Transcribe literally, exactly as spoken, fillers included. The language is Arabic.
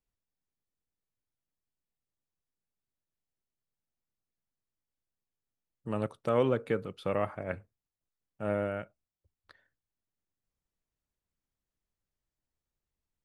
ما انا كنت اقول لك كده بصراحة يعني. آه